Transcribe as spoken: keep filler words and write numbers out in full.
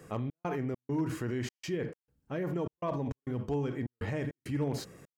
I'm not in the mood for this shit. I have no problem putting a bullet in your head if you don't